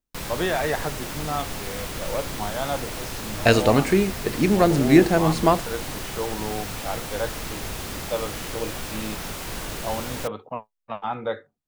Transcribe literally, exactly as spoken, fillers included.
As odometry, it even runs in real time on smartphones.